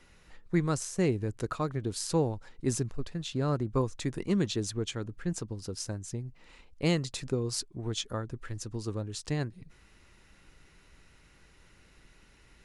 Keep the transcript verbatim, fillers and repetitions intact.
We must say that the cognitive soul is in potentiality both to the images which are the principles of sensing, and to those which are the principles of understanding.